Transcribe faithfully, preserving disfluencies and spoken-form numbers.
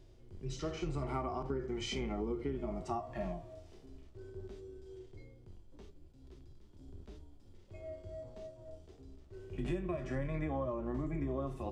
Instructions on how to operate the machine are located on the top panel. Begin by draining the oil and removing the oil filter.